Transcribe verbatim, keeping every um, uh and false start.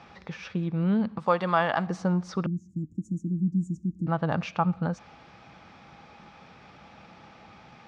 geschrieben. Wollt ihr mal ein bisschen zu dem Prozess oder wie dieses Lied generell entstanden ist?